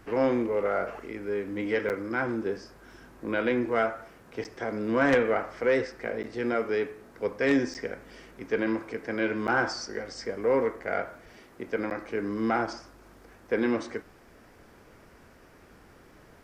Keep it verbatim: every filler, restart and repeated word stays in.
Góngora y de Miguel Hernández, una lengua que está nueva, fresca y llena de potencia, y tenemos que tener más García Lorca, y tenemos que más, tenemos que